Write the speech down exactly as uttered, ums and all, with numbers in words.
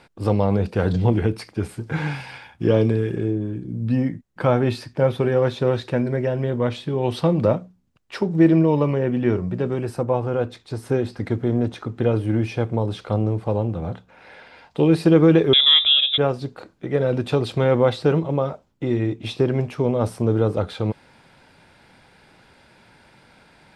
Zamana ihtiyacım oluyor açıkçası. Yani e, bir kahve içtikten sonra yavaş yavaş kendime gelmeye başlıyor olsam da çok verimli olamayabiliyorum. Bir de böyle sabahları açıkçası işte köpeğimle çıkıp biraz yürüyüş yapma alışkanlığım falan da var. Dolayısıyla böyle ö- birazcık genelde çalışmaya başlarım ama e, işlerimin çoğunu aslında biraz akşam